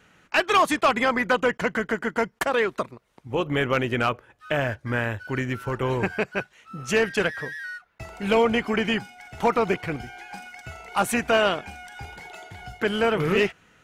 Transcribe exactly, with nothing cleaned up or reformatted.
इधरों असीं तुहाडीआं उम्मीदां ते खरे उतरन। बहुत मेहरबानी जनाब। ए मैं कुड़ी दी फोटो जेब च रखो। लोड़ नहीं कुड़ी दी फोटो देखण दी, असीं तां पिल्लर वेख